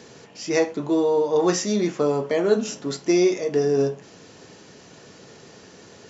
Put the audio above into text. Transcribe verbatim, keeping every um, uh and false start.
she had to go oversea with her parents to stay at the